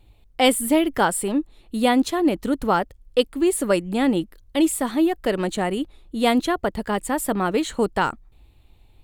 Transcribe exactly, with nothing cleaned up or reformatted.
SZ Qasem यांच्या नेतृत्वात एकवीस वैज्ञानिक आणि सहाय्यक कर्मचारी यांच्या पथकाचा समावेश होता.